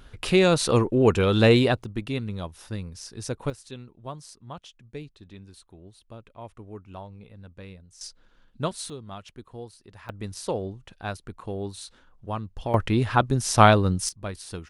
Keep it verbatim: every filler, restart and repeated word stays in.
Chaos or order lay at the beginning of things is a question once much debated in the schools, but afterward long in abeyance. Not so much because it had been solved, as because one party had been silenced by social